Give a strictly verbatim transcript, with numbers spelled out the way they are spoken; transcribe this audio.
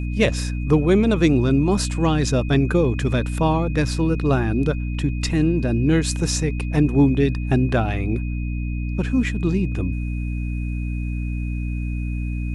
Yes, the women of England must rise up and go to that far desolate land to tend and nurse the sick and wounded and dying. But who should lead them?